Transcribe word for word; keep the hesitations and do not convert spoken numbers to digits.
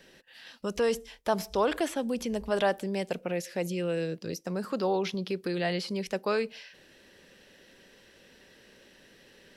Ну, то есть там столько событий на квадратный метр происходило, то есть там и художники появлялись, у них такой...